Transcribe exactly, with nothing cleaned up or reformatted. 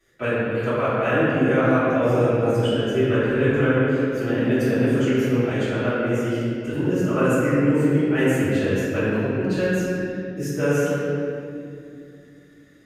Bei ich glaube, bei allen, die ihr habt, außer du hast ja schon erzählt, bei Telegram so 'ne Ende-zu-Ende-Verschlüsselung eigentlich standardmäßig drin ist, aber das gilt nur für die Einzelchats. Bei den Gruppenchats ist das